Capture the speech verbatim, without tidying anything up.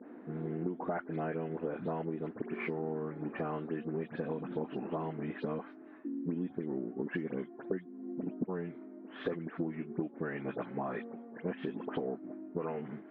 New cracking items, less zombies, I'm pretty sure. New challenges, new intel, the social zombie stuff. Releasing rules. We got a great blueprint, seventy-four year blueprint as a mic. That shit looks horrible. But, um,